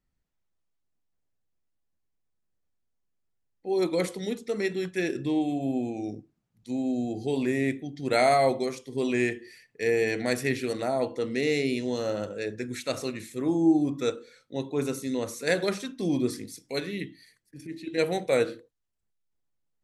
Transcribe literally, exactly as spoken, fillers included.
Pô, eu gosto muito também do, inte- do, do rolê cultural, gosto do rolê é, mais regional também, uma é, degustação de fruta, uma coisa assim numa serra. Gosto de tudo, assim. Você pode se sentir bem à vontade.